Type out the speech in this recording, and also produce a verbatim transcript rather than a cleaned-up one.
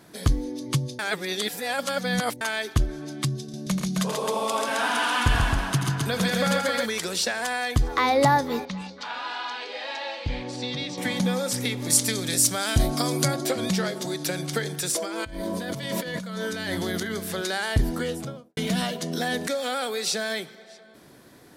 I really never verify. Oh, nah. November we go shine. I love it. City street don't sleep, we still the smile. Hunger turn drive, we turn print to smile. Every fake on life, we real for life. Grace no behind, light go always shine.